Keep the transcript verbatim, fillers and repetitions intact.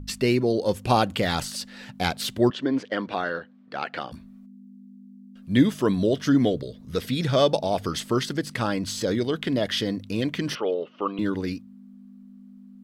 stable of podcasts at sportsmans empire dot com. New from Moultrie Mobile, the Feed Hub offers first-of-its-kind cellular connection and control for nearly